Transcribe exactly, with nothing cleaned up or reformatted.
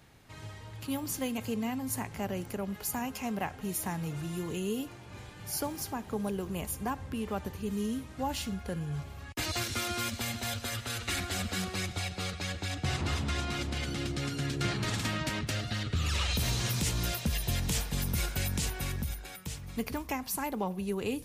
ខ្ញុំស្រីអ្នកកេណានិងសហការីក្រុមផ្សាយខេមរៈភាសានៃ វី អូ เอ សូមស្វាគមន៍លោកអ្នកស្ដាប់ពីរដ្ឋធានី Washingtonនៅក្នុងការផ្សាយរបស់ វី អូ เอ